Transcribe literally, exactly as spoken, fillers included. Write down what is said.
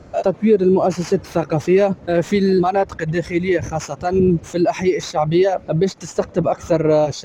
تطوير المؤسسات الثقافية في المناطق الداخلية خاصة في الأحياء الشعبية باش تستقطب أكثر